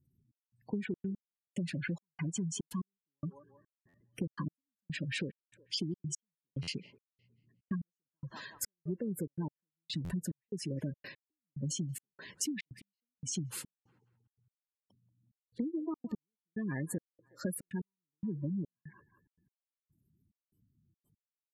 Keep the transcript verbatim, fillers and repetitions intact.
郭树根在手术后还进行发博，给孩子做手术是一件幸福的事。从一辈子的老上，他总是觉得的幸福就是真正的幸福。人人都爱懂的儿子和喜欢的女儿。